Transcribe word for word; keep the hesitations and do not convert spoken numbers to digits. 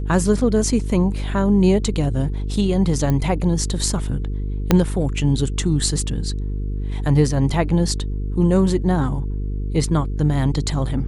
as little does he think how near together he and his antagonist have suffered in the fortunes of two sisters, and his antagonist, who knows it now, is not the man to tell him.